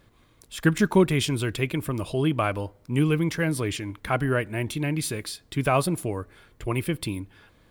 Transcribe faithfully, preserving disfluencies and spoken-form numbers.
Scripture quotations are taken from the Holy Bible, New Living Translation, copyright nineteen ninety-six, two thousand four, twenty fifteen,